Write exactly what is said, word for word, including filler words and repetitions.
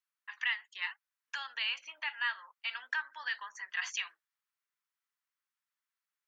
a Francia, donde es internado en un campo de concentración.